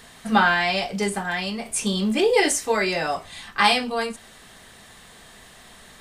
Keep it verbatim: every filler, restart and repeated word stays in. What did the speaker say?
my design team videos for you. I am going